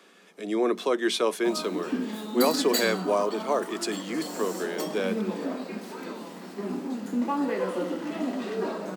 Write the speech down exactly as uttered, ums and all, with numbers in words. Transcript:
and you want to plug yourself in somewhere, we also have Wild at Heart. It's a youth program that